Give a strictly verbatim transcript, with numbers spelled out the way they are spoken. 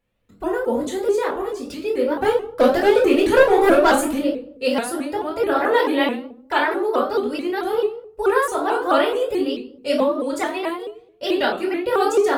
ଆପଣ କହୁଛନ୍ତି ଯେ ଆପଣ ଚିଠିଟି ଦେବା ପାଇଁ ଗତକାଲି ତିନି ଥର ମୋ ଘରକୁ ଆସିଥିଲେ। ଏହା ଶୁଣି ତ ମୋତେ ଡର ଲାଗିଲାଣି, କାରଣ ମୁଁ ଗତ ଦୁଇ ଦିନ ଧରି ପୁରା ସମୟ ଘରେ ହିଁ ଥିଲି ଏବଂ ମୁଁ ଜାଣେ ନାହିଁ ଏହି ଡକ୍ୟୁମେଣ୍ଟଟି ହଜି